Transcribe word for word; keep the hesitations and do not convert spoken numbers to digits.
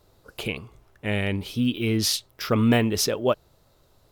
king, and he is tremendous at what